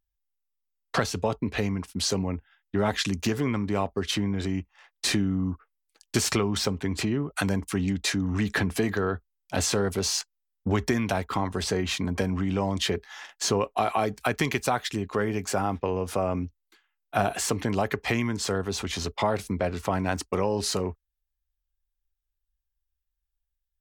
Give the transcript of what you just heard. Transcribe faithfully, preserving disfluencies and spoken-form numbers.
press a button payment from someone. You're actually giving them the opportunity to disclose something to you, and then for you to reconfigure a service within that conversation and then relaunch it. So I, I, I think it's actually a great example of um, uh, something like a payment service, which is a part of embedded finance, but also